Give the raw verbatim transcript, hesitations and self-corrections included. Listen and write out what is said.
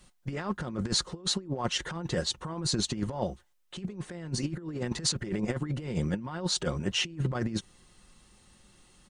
The outcome of this closely watched contest promises to evolve, keeping fans eagerly anticipating every game and milestone achieved by these